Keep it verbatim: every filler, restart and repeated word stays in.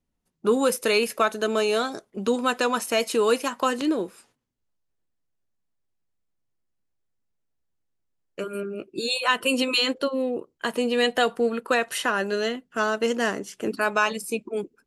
Duas, três, quatro da manhã, durmo até umas sete, oito e acordo de novo. Hum, E atendimento, atendimento ao público é puxado, né? Fala a verdade. Quem trabalha assim com